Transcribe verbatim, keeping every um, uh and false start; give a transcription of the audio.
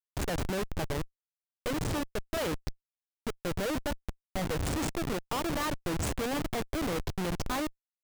of no trouble. Insert the page to the load button, and the system will automatically scan and image the entire